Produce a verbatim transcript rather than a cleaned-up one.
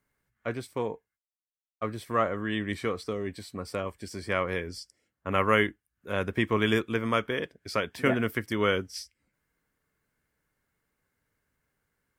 I just thought I would just write a really, really short story just for myself, just to see how it is. And I wrote uh, The People Who li- Live in My Beard. It's like two hundred fifty yeah. words.